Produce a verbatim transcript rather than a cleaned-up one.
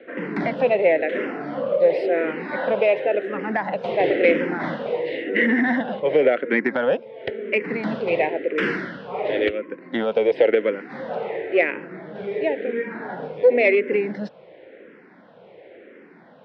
Ik vind het heerlijk. Dus uh, ik probeer zelf nog een dag extra te trainen maken. Hoeveel dagen traint u per week? Ik train twee dagen per week. En u wilt, u wilt dus verdubbelen? Ja. Ja, toch. Hoe meer je traint,